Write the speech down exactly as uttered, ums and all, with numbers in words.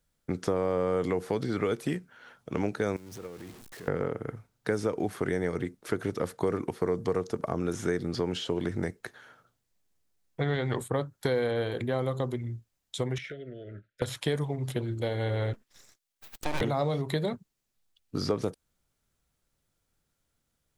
انت لو فاضي دلوقتي انا ممكن انزل اوريك آه، كذا اوفر، يعني اوريك فكرة افكار الاوفرات بره بتبقى عاملة ازاي لنظام الشغل هناك. أيوة، يعني أوفرات آه، ليها علاقة بنظام الشغل وتفكيرهم في ال- في العمل وكده. بالظبط.